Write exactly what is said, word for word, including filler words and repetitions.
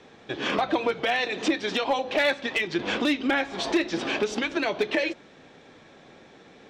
I come with bad intentions, your whole casket injured, leave massive stitches. The smithing out the case.